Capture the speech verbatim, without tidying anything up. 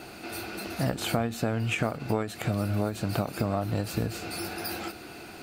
X five seven short voice command, voice and talk command, yes yes.